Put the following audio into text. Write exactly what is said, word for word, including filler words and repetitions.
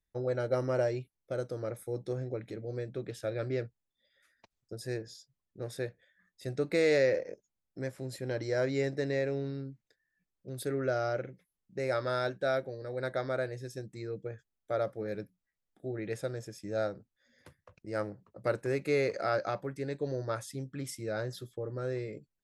una buena cámara ahí para tomar fotos en cualquier momento que salgan bien. Entonces, no sé, siento que me funcionaría bien tener un, un celular de gama alta con una buena cámara en ese sentido, pues, para poder cubrir esa necesidad, digamos. Aparte de que a- Apple tiene como más simplicidad en su forma de